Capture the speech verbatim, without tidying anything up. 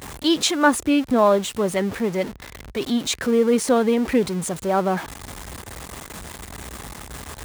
Each, it must be acknowledged, was imprudent, but each clearly saw the imprudence of the other.